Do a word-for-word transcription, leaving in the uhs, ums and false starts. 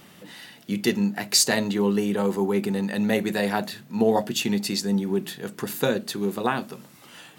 you didn't extend your lead over Wigan, and, and maybe they had more opportunities than you would have preferred to have allowed them?